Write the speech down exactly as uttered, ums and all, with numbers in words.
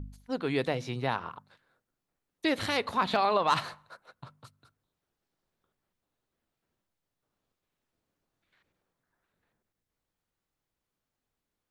四个月带薪假，这也太夸张了吧？